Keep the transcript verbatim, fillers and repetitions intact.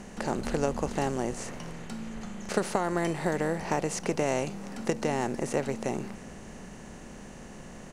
come for local families. For farmer and herder, Hattie Skidday, the dam is everything.